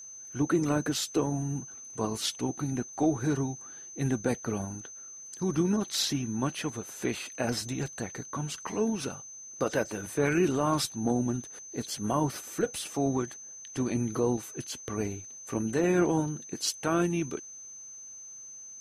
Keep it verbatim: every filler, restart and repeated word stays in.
looking like a stone while stalking the Koheru in the background, who do not see much of a fish as the attacker comes closer. But at the very last moment its mouth flips forward to engulf its prey. From there on its tiny but